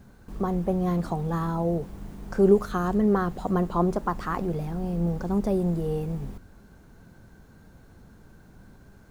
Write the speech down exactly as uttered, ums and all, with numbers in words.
มันเป็นงานของเราคือลูกค้ามันมามันพร้อมจะปะทะอยู่แล้วไงมึงก็ต้องใจเย็นๆ